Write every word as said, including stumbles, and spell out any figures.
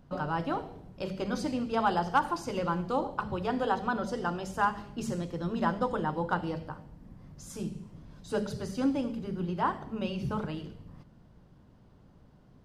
A caballo, el que no se limpiaba las gafas se levantó apoyando las manos en la mesa y se me quedó mirando con la boca abierta. Sí, su expresión de incredulidad me hizo reír.